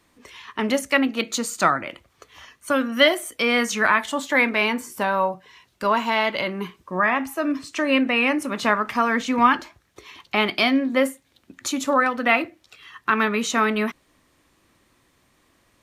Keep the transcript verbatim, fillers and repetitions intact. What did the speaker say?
I'm just going to get you started. So this is your actual strand bands. So go ahead and grab some strand bands, whichever colors you want. And in this tutorial today, I'm going to be showing you